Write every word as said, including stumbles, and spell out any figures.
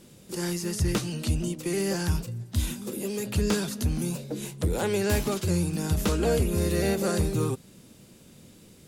Guys, I say, can you pay out? Oh, you make you love to me. You got me like cocaine, I follow you wherever you go.